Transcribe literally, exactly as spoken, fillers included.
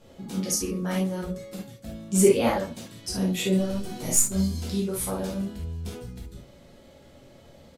und dass wir gemeinsam diese Erde zu einem schöneren, besseren, liebevolleren